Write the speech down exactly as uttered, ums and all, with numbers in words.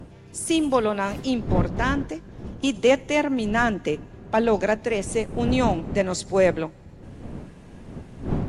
Simbolo ng importante y determinante para lograr esa unión de los pueblos.